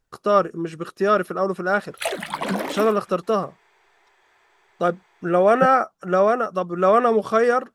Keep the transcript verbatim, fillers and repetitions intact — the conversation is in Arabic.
اختاري، مش باختياري في الاول وفي الاخر، مش انا اللي اخترتها. طيب لو انا لو انا طب لو انا مخير